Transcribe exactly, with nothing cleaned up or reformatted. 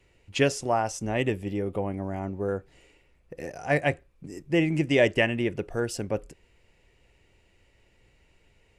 just last night a video going around where I, I they didn't give the identity of the person, but